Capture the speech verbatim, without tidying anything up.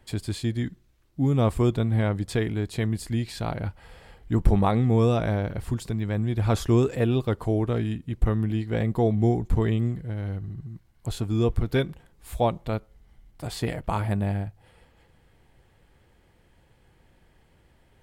Manchester City, uden at have fået den her vitale Champions League-sejr, jo på mange måder er, er fuldstændig vanvittigt. Har slået alle rekorder i, i Premier League, hvad angår mål, point øh, og så videre. På den front, der, der ser jeg bare, at han er...